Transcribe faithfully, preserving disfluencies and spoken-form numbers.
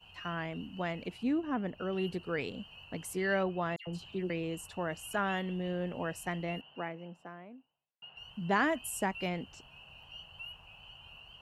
time when if you have an early degree, like zero, one, two degrees, Taurus sun, moon, or ascendant, rising sign, that second